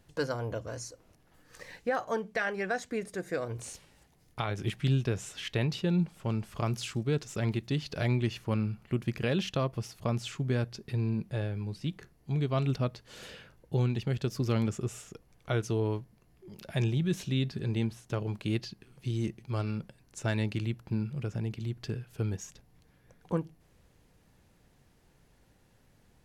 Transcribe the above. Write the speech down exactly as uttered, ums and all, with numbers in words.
Besonderes. Ja, und Daniel, was spielst du für uns? Also ich spiele das Ständchen von Franz Schubert. Das ist ein Gedicht eigentlich von Ludwig Rellstab, was Franz Schubert in äh, Musik umgewandelt hat. Und ich möchte dazu sagen, das ist also ein Liebeslied, in dem es darum geht, wie man seine Geliebten oder seine Geliebte vermisst. Und